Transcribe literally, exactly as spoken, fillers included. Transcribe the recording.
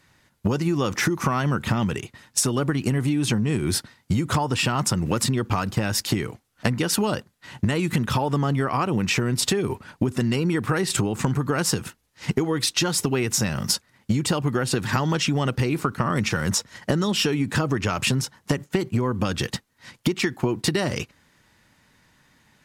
Whether you love true crime or comedy, celebrity interviews or news, you call the shots on what's in your podcast queue. And guess what? Now you can call them on your auto insurance too, with the Name Your Price tool from Progressive. It works just the way it sounds. You tell Progressive how much you want to pay for car insurance, and they'll show you coverage options that fit your budget. Get your quote today